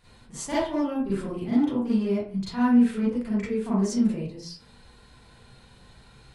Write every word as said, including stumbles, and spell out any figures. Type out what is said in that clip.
The stadtholder, before the end of the year, entirely freed the country from its invaders.